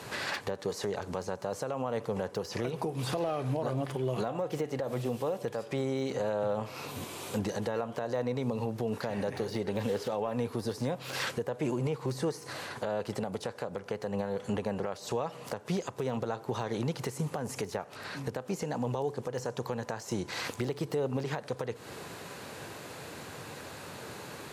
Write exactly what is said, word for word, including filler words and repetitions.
Datuk Seri Akbar Zata. Assalamualaikum Datuk Seri. Waalaikumsalam warahmatullahi. Lama kita tidak berjumpa, tetapi uh, dalam talian ini menghubungkan Datuk Seri dengan Datuk Awani khususnya. Tetapi ini khusus uh, kita nak bercakap berkaitan dengan dengan rasuah. Tapi apa yang berlaku hari ini kita simpan sekejap. Tetapi saya nak membawa kepada satu konotasi. Bila kita melihat kepada